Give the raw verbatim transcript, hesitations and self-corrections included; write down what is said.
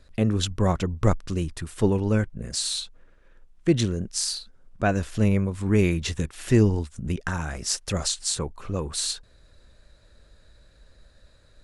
and was brought abruptly to full alertness, vigilance, by the flame of rage that filled the eyes thrust so close.